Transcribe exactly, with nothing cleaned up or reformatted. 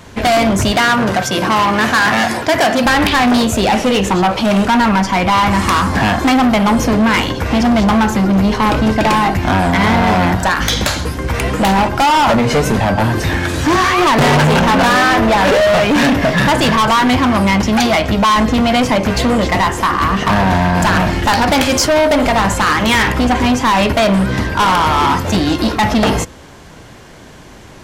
เป็นสีดำกับสีทองนะคะถ้าเกิดที่บ้านใครมีสีอะคริลิกสำหรับเพ้นท์ก็นำมาใช้ได้นะคะไม่จำเป็นต้องซื้อใหม่ไม่จำเป็นต้องมาซื้อเป็นยี่ห้อพี่ก็ได้อ่าจ้ะแล้วก็อันนี้ไม่ใช่สีทาบ้านอย่าเลยสีทาบ้านอย่าเลยถ้าสีทาบ้านไม่ทำกับงานชิ้นใหญ่ๆที่บ้านที่ไม่ได้ใช้ทิชชู่หรือกระดาษสาค่ะจ้ะแต่ถ้าเป็นทิชชู่เป็นกระดาษสาเนี่ยพี่จะให้ใช้เป็นสีอะคริลิก